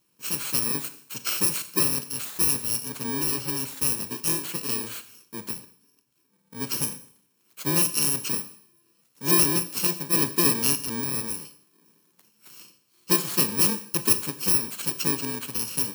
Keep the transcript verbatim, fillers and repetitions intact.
Preserve the trust God the Father with the love of the Father, the answer is we don't. We can't. It's not our job. We are not capable of doing that in our way. Here's the thing, we don't adopt our parents to take children into their home.